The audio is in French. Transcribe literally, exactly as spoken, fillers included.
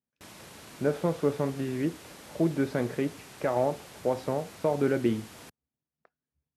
neuf cent soixante-dix-huit route de Saint-Cricq, quarante, trois cents, Fort-de-l'Abbaye